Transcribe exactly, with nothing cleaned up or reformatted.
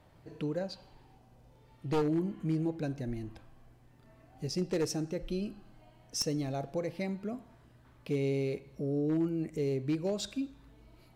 lecturas de un mismo planteamiento. Es interesante aquí señalar, por ejemplo, que un eh, Vygotsky